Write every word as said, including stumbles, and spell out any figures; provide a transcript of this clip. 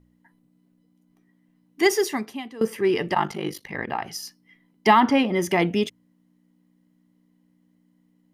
This is from Canto three of Dante's Paradise. Dante and his guide Beatrice